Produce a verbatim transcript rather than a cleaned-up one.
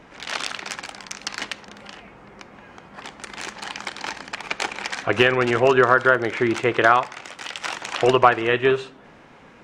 Again, when you hold your hard drive, make sure you take it out. Hold it by the edges.